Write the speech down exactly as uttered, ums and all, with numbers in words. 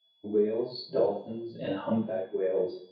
whales, dolphins, and humpback whales